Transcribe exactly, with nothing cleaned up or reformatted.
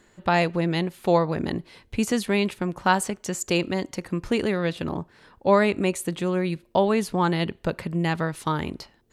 by women for women. Pieces range from classic to statement to completely original. Aurate makes the jewelry you've always wanted but could never find.